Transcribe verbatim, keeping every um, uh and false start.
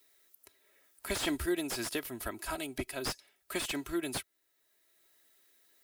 Christian prudence is different from cunning because Christian prudence